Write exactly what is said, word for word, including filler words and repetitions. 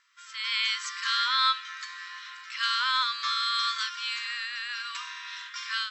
Says come, come all of you. Come.